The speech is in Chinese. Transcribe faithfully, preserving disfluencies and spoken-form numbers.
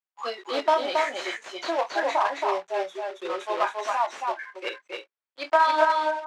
会一般一般没这些，这我很少很少在在比如说晚上下午给给一般。